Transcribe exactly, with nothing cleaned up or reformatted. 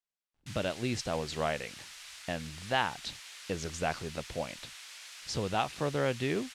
but at least I was writing. And that is exactly the point. So without further ado,